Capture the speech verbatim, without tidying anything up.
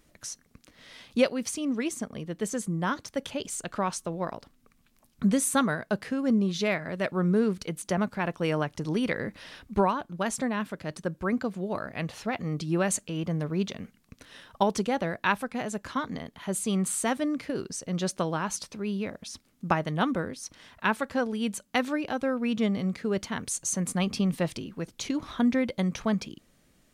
Yet we've seen recently that this is not the case across the world. This summer, a coup in Niger that removed its democratically elected leader brought Western Africa to the brink of war and threatened U S aid in the region. Altogether, Africa as a continent has seen seven coups in just the last three years. By the numbers, Africa leads every other region in coup attempts since nineteen fifty, with two hundred twenty.